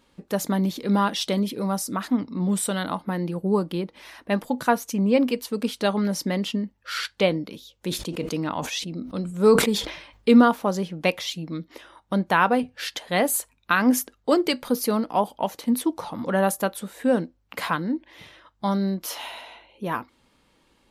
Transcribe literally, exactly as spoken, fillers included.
dass man nicht immer ständig irgendwas machen muss, sondern auch mal in die Ruhe geht. Beim Prokrastinieren geht es wirklich darum, dass Menschen ständig wichtige Dinge aufschieben und wirklich immer vor sich wegschieben. Und dabei Stress, Angst und Depression auch oft hinzukommen oder das dazu führen kann. Und ja,